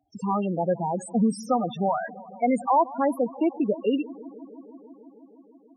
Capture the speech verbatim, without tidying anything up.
Italian leather bags, and so much more. And it's all priced like fifty to eighty